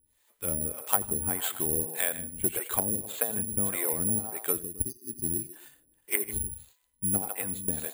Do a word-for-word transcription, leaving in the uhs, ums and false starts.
the Piper High School, and should they call it San Antonio or not? Because it's not in San